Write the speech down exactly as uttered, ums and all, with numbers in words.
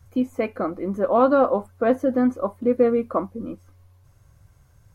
sixty-second in the order of precedence of livery companies.